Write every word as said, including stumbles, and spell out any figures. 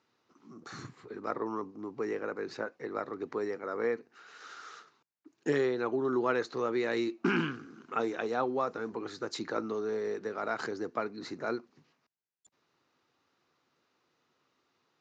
El barro uno no puede llegar a pensar, el barro que puede llegar a ver. Eh, en algunos lugares todavía hay, hay, hay agua, también porque se está achicando de, de garajes, de parkings y tal.